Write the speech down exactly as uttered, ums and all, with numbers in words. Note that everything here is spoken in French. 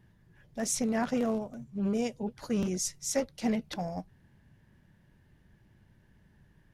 Le scénario met aux prises Seth Kennington.